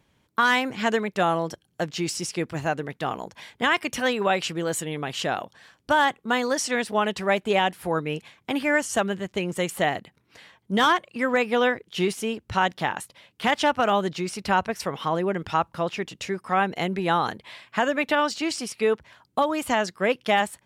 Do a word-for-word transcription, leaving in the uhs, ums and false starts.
I'm Heather McDonald of Juicy Scoop with Heather McDonald. Now, I could tell you why you should be listening to my show, but my listeners wanted to write the ad for me, and here are some of the things they said. Not your regular Juicy podcast. Catch up on all the juicy topics from Hollywood and pop culture to true crime and beyond. Heather McDonald's Juicy Scoop always has great guests